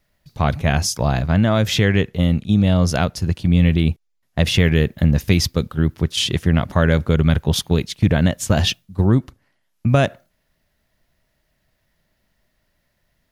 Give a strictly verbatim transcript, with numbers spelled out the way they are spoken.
podcast live. I know I've shared it in emails out to the community. I've shared it in the Facebook group, which if you're not part of, go to medicalschoolhq.net slash group. But